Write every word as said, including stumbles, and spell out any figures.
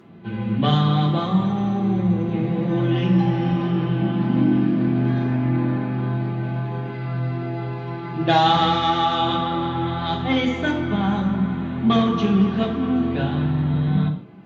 Đã sắc vàng bao trùm khắp cả